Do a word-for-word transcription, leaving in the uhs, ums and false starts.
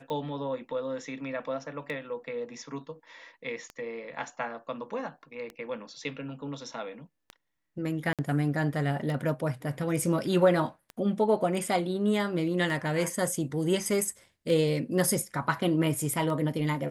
cómodo y puedo decir, mira, puedo hacer lo que, lo que disfruto este, hasta cuando pueda, porque que, bueno, siempre nunca uno se sabe, ¿no? Me encanta, me encanta la, la propuesta, está buenísimo. Y bueno, un poco con esa línea me vino a la cabeza si pudieses, eh, no sé, capaz que me decís algo que no tiene nada que ver